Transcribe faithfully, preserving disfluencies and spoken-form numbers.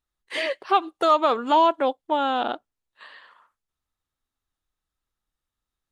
ทำตัวแบบล่อนกมา